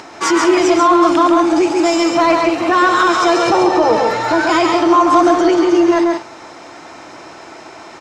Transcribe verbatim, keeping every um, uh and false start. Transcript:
Hier is een ander van de drie tweeënvijftig, Daan Arts uit Poco. Dan kijkt de man van de drie tien.